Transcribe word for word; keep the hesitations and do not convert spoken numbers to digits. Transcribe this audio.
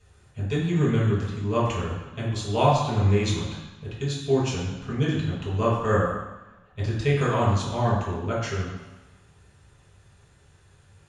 And then he remembered that he loved her, and was lost in amazement that his fortune permitted him to love her, and to take her on his arm to a lecture.